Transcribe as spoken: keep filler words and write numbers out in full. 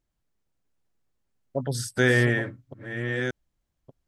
No, pues este, eh,